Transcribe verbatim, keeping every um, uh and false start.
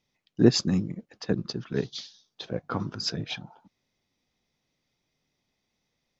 listening attentively to their conversation.